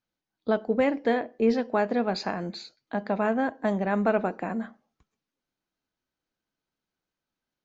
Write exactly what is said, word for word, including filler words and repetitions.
La coberta és a quatre vessants, acabada en gran barbacana.